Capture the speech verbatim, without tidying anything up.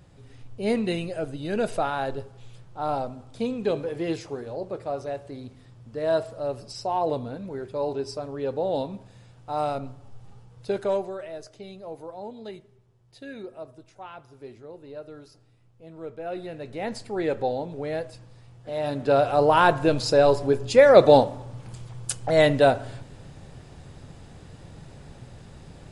ending of the unified um, kingdom of Israel, because at the death of Solomon, we are told his son Rehoboam um, took over as king over only two of the tribes of Israel. The others, in rebellion against Rehoboam, went and uh, allied themselves with Jeroboam. And uh,